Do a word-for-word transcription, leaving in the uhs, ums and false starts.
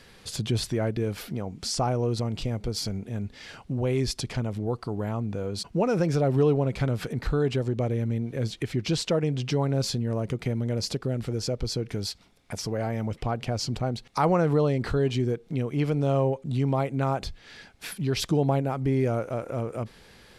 So just the idea of, you know, silos on campus and, and ways to kind of work around those. One of the things that I really want to kind of encourage everybody, I mean, as if you're just starting to join us and you're like, okay, I'm going to stick around for this episode because that's the way I am with podcasts sometimes. I want to really encourage you that, you know, even though you might not, your school might not be a, a, a